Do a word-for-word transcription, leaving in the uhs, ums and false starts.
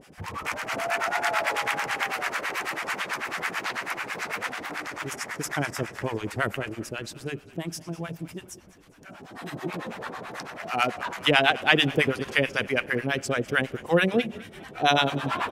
This, this kind of stuff totally terrified me, so I just like, thanks to my wife and kids. Uh, yeah, I, I didn't think there was a chance I'd be up here tonight, so I drank accordingly. Um,